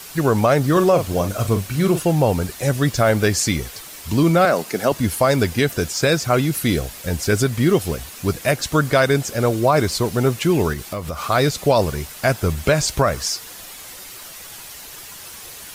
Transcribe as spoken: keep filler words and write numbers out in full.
You remind your loved one of a beautiful moment every time they see it. Blue Nile can help you find the gift that says how you feel and says it beautifully, with expert guidance and a wide assortment of jewelry of the highest quality at the best price.